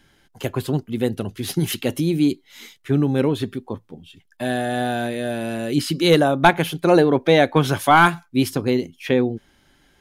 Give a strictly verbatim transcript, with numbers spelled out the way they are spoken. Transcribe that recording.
che a questo punto diventano più significativi, più numerosi e più corposi. Eh, eh, E C B, la Banca Centrale Europea cosa fa, visto che c'è un